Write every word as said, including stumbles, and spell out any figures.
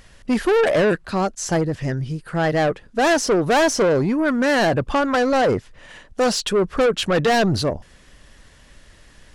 Before Eric caught sight of him, he cried out, "Vassal, vassal, you are mad, upon my life, thus to approach my damsel."